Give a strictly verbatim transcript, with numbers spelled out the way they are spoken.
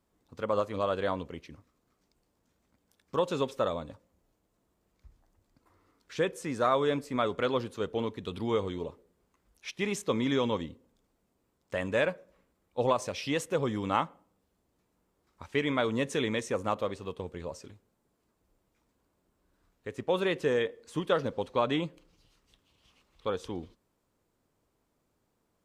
A treba za tým hľadať reálnu príčinu. Proces obstarávania. Všetci záujemci majú predložiť svoje ponuky do druhého júla. štyristo miliónový tender ohlásia šiesteho júna a firmy majú necelý mesiac na to, aby sa do toho prihlásili. Keď si pozriete súťažné podklady, ktoré sú